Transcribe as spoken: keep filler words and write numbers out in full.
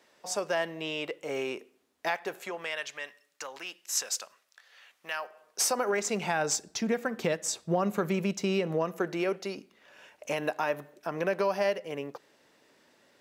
Also then need a active fuel management delete system. Now, Summit Racing has two different kits, one for V V T and one for D O T, and I've, I'm gonna go ahead and include